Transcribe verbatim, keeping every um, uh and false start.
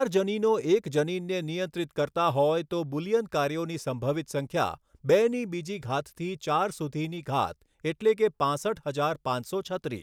જનીનો એક જનીનને નિયંત્રિત કરતા હોય તો બુલિયન કાર્યોની સંભવિત સંખ્યા બેની બીજી ઘાતથી ચાર સુધીની ઘાત એટલે કે પાંસઠ હજાર પાંચસો છત્રીસ.